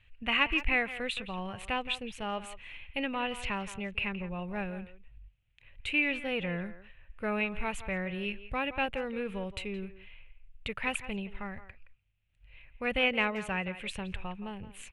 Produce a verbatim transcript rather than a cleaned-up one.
The happy pair first of all established themselves in a modest house near Camberwell Road. Two years later, growing prosperity brought about the removal to De Crespigny Park, where they had now resided for some twelve months.